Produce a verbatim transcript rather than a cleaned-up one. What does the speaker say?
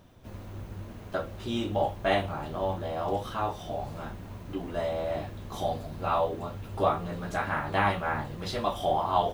แต่พี่บอกแป้งหลายรอบแล้วว่าข้าวของอ่ะดูแลของของเรากว่าเงินมันจะหาได้มาไม่ใช่มาขอเอา